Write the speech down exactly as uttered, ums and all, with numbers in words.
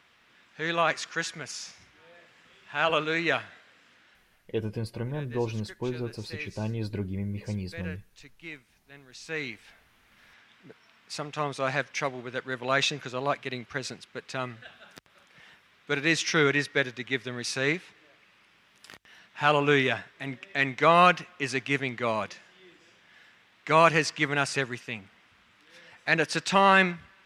Who likes Christmas? Hallelujah. Этот инструмент должен использоваться в сочетании с другими механизмами. Sometimes I have trouble with that revelation because I like getting presents, but um, but it is true. It is better to give than receive. Hallelujah. And and God is a giving God. God has given us everything, and it's a time